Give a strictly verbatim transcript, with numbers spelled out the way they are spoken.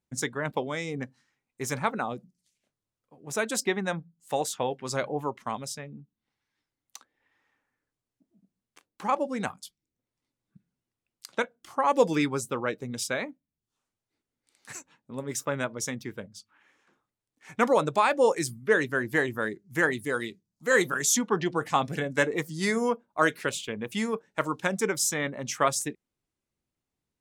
and say, Grandpa Wayne is in heaven now. Was I just giving them false hope? Was I over-promising? Probably not. That probably was the right thing to say. And let me explain that by saying two things. Number one, the Bible is very, very, very, very, very, very, very, very super duper competent that if you are a Christian, if you have repented of sin and trusted